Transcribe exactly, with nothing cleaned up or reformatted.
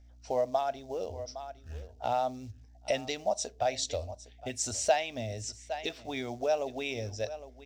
for a Māori world. Um, and then what's it based on? It's the same as if we are well aware that